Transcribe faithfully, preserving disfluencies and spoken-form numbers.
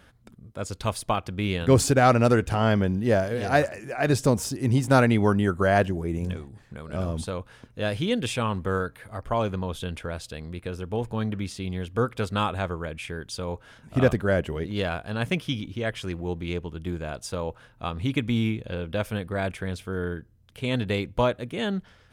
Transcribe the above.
that's a tough spot to be in. Go sit out another time, and yeah, yeah. I I just don't see, and he's not anywhere near graduating. No, no, no. Um, so yeah, he and Deshaun Burke are probably the most interesting because they're both going to be seniors. Burke does not have a red shirt, so he'd uh, have to graduate. Yeah, and I think he he actually will be able to do that. So um, he could be a definite grad transfer candidate, but again,